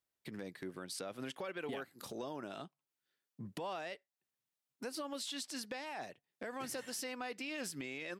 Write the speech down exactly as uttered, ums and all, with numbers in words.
in Vancouver and stuff. And there's quite a bit of yeah. work in Kelowna, but that's almost just as bad. Everyone's had the same idea as me. And